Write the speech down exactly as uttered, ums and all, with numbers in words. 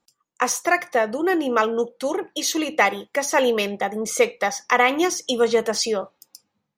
Es tracta d'un animal nocturn i solitari que s'alimenta d'insectes, aranyes i vegetació.